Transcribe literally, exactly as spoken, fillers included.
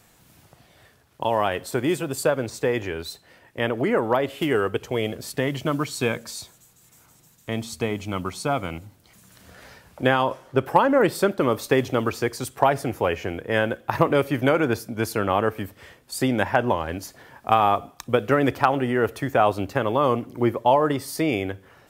All right, so these are the seven stages, and we are right here between stage number six and stage number seven. Now, the primary symptom of stage number six is price inflation, and I don't know if you've noted this, this or not, or if you've seen the headlines, uh, but during the calendar year of two thousand ten alone, we've already seen